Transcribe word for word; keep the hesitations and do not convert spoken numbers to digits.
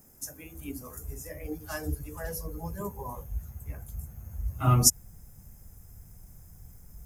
disabilities, or is there any kind of difference on the model, or yeah? Um,